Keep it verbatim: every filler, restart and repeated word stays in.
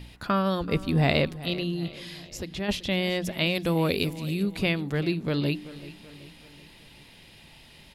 come. If you have any suggestions and or if you can really relate